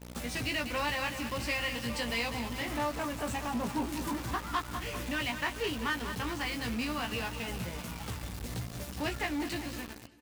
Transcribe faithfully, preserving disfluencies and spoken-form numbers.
Yo quiero probar a ver si puedo llegar a los ochenta y dos como usted. La otra me está sacando fotos. No, la estás filmando, estamos saliendo en vivo arriba, gente. Cuestan mucho tus